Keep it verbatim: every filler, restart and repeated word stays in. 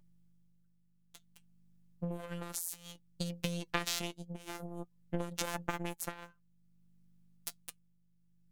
Wọ́n lọ sí ibi àṣẹ ìgbéyàwó lọ́jọ́ àbámẹ́ta.